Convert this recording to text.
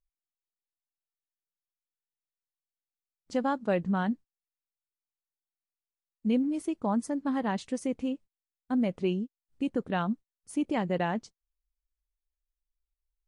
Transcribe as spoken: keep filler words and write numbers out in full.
जवाब वर्धमान। निम्न में से कौन संत महाराष्ट्र से थे? अ मैत्रेयी, बी तुकाराम, सी त्यागराज।